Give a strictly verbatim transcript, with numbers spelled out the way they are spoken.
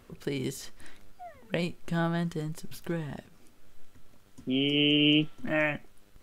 please rate, comment, and subscribe. Mm.